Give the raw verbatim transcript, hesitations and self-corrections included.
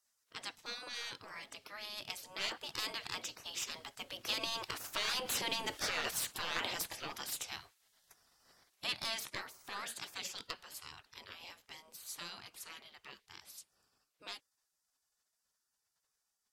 A diploma or a degree is not the end of education, but the beginning of fine-tuning the paths God has called us to. It is our first official episode, and I have been so excited about this. My